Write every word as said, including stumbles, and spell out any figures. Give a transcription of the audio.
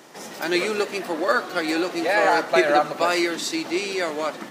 And are you looking for work? Are you looking yeah, for people to buy your C D or what?